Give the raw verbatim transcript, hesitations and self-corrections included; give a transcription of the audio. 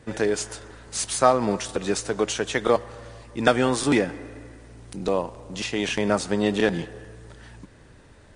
To jest z Psalmu czterdziestego trzeciego i nawiązuje do dzisiejszej nazwy niedzieli.